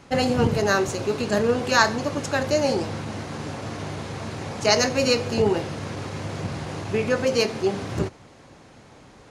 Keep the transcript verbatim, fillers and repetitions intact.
रही है उनके नाम से, क्योंकि घर में उनके आदमी तो कुछ करते नहीं हैं। चैनल पे देखती हूँ मैं, वीडियो पे देखती हूँ तो